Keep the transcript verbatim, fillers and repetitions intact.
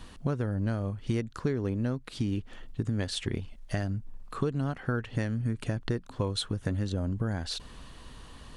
Whether or no, he had clearly no key to the mystery, and could not hurt him who kept it close within his own breast.